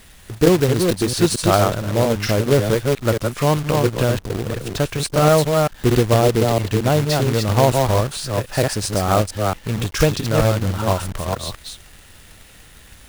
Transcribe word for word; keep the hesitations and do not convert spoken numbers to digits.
The building is to be sys-style and monotridrific, that the front of the temple, if tetrastyle, be divided into nineteen and a half parts, of hexastyle into twenty-nine and a half parts.